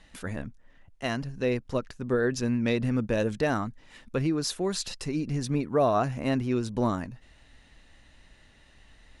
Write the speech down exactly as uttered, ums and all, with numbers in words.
for him. And they plucked the birds and made him a bed of down, but he was forced to eat his meat raw, and he was blind.